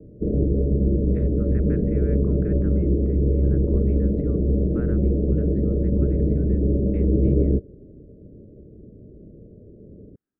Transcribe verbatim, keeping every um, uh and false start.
Esto se percibe concretamente en la coordinación para vinculación de colecciones en línea.